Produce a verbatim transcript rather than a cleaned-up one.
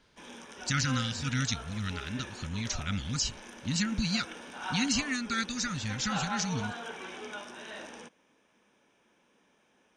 加上呢，喝点酒又是男的，很容易扯来毛气。年轻人不一样，年轻人大家都上学，上学的时候我们